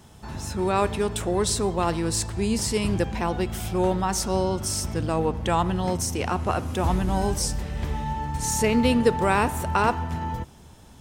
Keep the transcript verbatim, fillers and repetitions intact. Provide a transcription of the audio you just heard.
Throughout your torso, while you're squeezing the pelvic floor muscles, the lower abdominals, the upper abdominals, sending the breath up